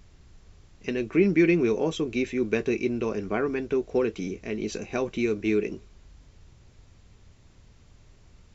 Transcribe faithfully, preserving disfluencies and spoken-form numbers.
And a green building will also give you better indoor environmental quality and is a healthier building.